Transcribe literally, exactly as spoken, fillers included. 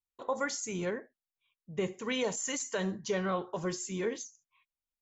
overseer, the three assistant general overseers,